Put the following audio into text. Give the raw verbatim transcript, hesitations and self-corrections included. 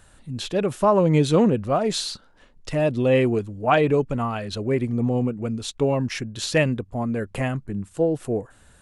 Instead of following his own advice, Tad lay with wide-open eyes awaiting the moment when the storm should descend upon their camp in full force.